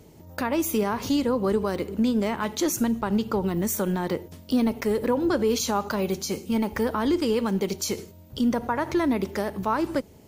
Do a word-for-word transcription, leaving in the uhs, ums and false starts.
கடைசியா ஹீரோ வருவாரு, நீங்க அட்ஜஸ்ட்மெண்ட் பண்ணிக்கோங்கன்னு சொன்னாரு. எனக்கு ரொம்பவே ஷாக் ஆயிடுச்சு, எனக்கு அழுகையே வந்துடுச்சு. இந்த படத்துல நடிக்க வாய்ப்பு